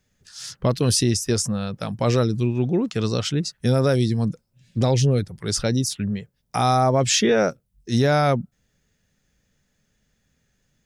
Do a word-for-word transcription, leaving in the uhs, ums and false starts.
Потом все, естественно, там пожали друг другу руки, разошлись. Иногда, видимо, должно это происходить с людьми. А вообще я